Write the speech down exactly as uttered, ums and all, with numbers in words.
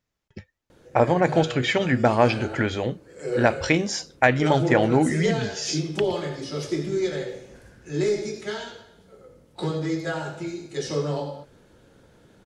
Avant la construction du barrage de Cleuson, la Prince alimentait en eau huit bis.